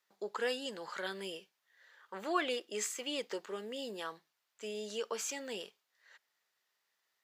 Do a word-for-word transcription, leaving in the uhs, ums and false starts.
Україну храни, волі і світу промінням ти її осяни.